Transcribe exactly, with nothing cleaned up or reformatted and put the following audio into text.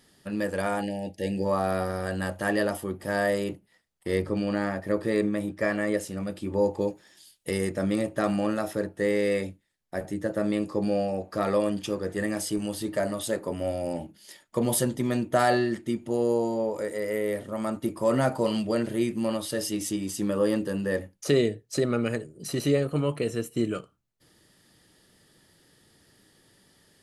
Al Medrano, tengo a Natalia Lafourcade, que es como una, creo que es mexicana ella, si no me equivoco. Eh, también está Mon Laferte, artistas también como Caloncho, que tienen así música, no sé, como, como sentimental, tipo eh, eh, romanticona, con buen ritmo, no sé si, si, si me doy a entender. Sí, sí, me imagino. Sí, siguen como que ese estilo.